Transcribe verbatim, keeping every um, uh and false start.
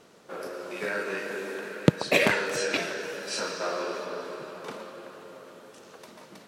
Grande speranza San Paolo.